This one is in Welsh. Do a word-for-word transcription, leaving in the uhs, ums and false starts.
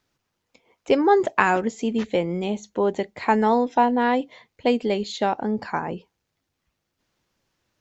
Dim ond awr sydd i fynd nes bod y canolfannau pleidleisio yn cau.